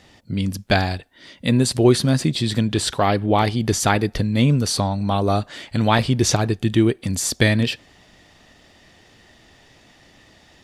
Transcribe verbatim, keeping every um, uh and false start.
means bad. In this voice message, he's going to describe why he decided to name the song Mala and why he decided to do it in Spanish.